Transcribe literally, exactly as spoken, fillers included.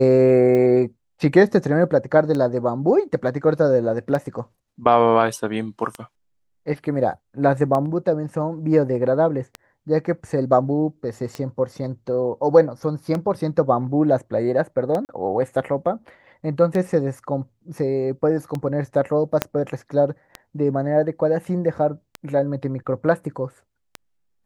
Eh, si quieres, te termino de platicar de la de bambú y te platico ahorita de la de plástico. Va, va, va, está bien, porfa. Es que mira, las de bambú también son biodegradables, ya que pues, el bambú pues, es cien por ciento, o bueno, son cien por ciento bambú las playeras, perdón, o esta ropa. Entonces se, descom- se puede descomponer estas ropas, se puede reciclar de manera adecuada sin dejar realmente microplásticos.